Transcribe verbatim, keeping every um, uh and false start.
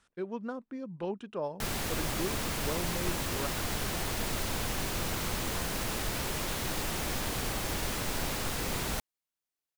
It will not be a boat at all, but a good, well-made raft.